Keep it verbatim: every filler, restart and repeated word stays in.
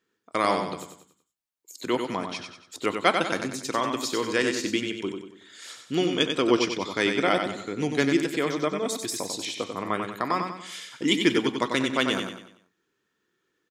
раундов в трех матчах. В трех картах одиннадцать раундов всего взяли себе Нипы. Ну, это очень плохая игра от них. Ну, Гамбитов я уже давно списал со счетов нормальных команд. Ликвиды вот пока непонятно.